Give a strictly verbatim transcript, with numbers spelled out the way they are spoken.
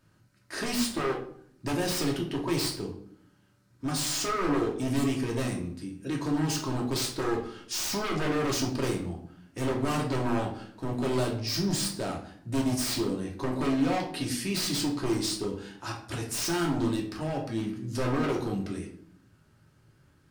Cristo deve essere tutto questo, ma solo i veri credenti riconoscono questo suo valore supremo e lo guardano con quella giusta dedizione, con quegli occhi fissi su Cristo, apprezzandone proprio il valore completo.